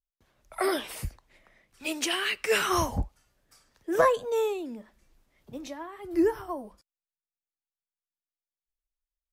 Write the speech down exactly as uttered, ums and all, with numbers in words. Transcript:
Earth! Ninja, go! Lightning! Ninja, go!